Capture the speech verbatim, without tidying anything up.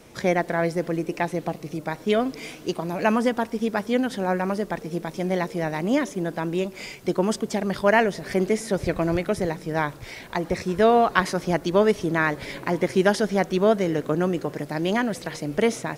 A través de políticas de participación, y cuando hablamos de participación no solo hablamos de participación de la ciudadanía, sino también de cómo escuchar mejor a los agentes socioeconómicos de la ciudad, al tejido asociativo vecinal, al tejido asociativo de lo económico, pero también a nuestras empresas.